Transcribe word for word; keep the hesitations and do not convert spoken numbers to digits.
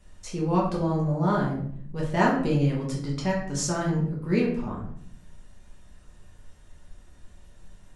He walked along the line without being able to detect the sign agreed upon.